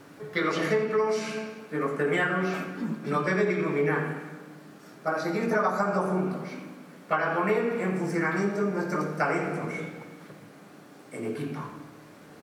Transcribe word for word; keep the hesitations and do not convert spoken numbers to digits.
que los ejemplos de los termianos nos deben iluminar para seguir trabajando juntos, para poner en funcionamiento nuestros talentos en equipo.